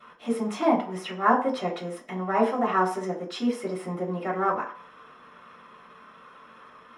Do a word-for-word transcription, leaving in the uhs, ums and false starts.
His intent was to rob the churches and rifle the houses of the chief citizens of Nicaragua.